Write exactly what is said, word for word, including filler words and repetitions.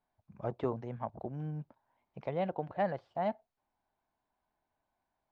Ở trường thì em học cũng thì cảm giác nó cũng khá là sát.